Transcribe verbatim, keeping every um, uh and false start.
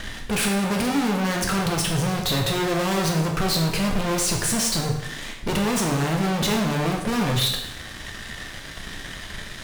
But from the beginning of man's contest with nature to the rise of the present capitalistic system, it was alive and generally flourished.